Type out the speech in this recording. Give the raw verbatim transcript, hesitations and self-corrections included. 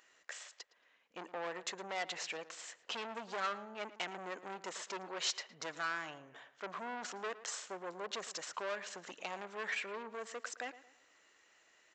In order to the magistrates came the young and eminently distinguished divine, from whose lips the religious discourse of the anniversary was expected.